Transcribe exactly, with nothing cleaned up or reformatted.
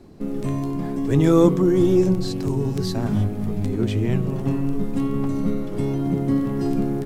When your breathing stole the sound from the ocean.